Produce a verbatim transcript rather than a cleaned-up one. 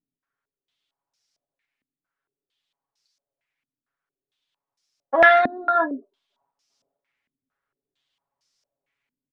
啊！